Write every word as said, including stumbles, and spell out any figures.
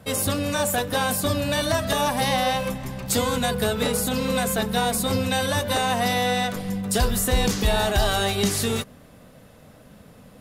सुन न सका सुनने लगा है, जो न कभी सुन न सका सुनने लगा है, जब से प्यारा यीशु